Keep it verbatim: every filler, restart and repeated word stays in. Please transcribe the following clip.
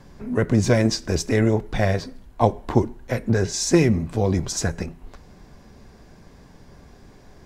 represents the stereo pairs output at the same volume setting.